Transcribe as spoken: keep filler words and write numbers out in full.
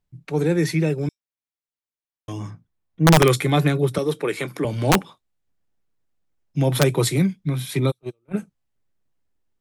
Podría decir algún uno de los que más me han gustado es, por ejemplo, Mob, Mob Psycho cien, no sé si lo has oído hablar.